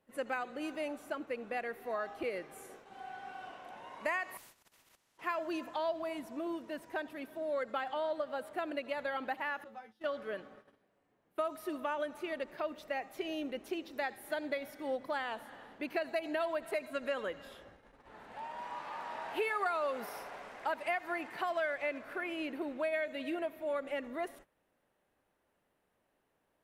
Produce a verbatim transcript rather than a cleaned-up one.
It's about leaving something better for our kids. That's how we've always moved this country forward, by all of us coming together on behalf of our children. Folks who volunteer to coach that team, to teach that Sunday school class, because they know it takes a village. Heroes of every color and creed who wear the uniform and risk